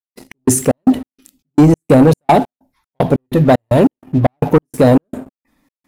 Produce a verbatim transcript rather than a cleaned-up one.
scanned. These scanners are operated by hand. Barcode scanner